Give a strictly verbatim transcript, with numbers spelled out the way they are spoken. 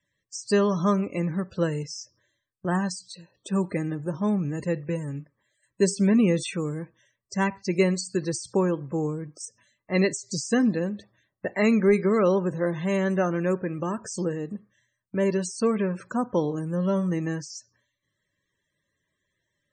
still hung in her place, last token of the home that had been, this miniature tacked against the despoiled boards, and its descendant, the angry girl with her hand on an open box lid, made a sort of couple in the loneliness.